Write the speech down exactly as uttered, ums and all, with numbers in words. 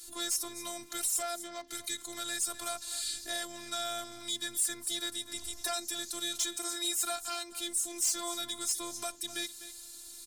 Questo non per Fabio, ma perché, come lei saprà, è un, un idem sentire di, di, di tanti elettori del centro-sinistra, anche in funzione di questo battibecco